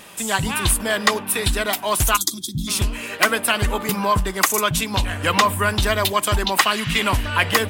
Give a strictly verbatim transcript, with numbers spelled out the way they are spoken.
I eat and smell no taste, yeah, that all start contribution. Every time you open mouth, they can follow chimo. Your mouth run, yeah, that water, they must find you kino. I give